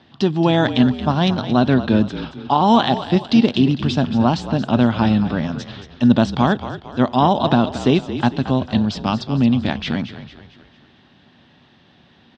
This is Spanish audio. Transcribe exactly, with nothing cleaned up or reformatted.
activewear, and fine leather goods, all at fifty to eighty percent less than other high-end brands. And the best part? They're all about safe, ethical, and responsible manufacturing.